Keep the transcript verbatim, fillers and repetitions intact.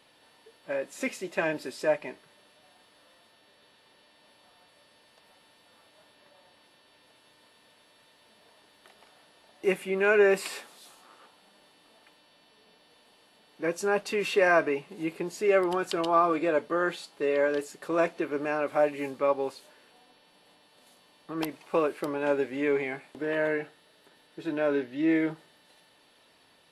at sixty times a second. If you notice, that's not too shabby. You can see every once in a while we get a burst there. That's the collective amount of hydrogen bubbles. Let me pull it from another view here. There, there's another view.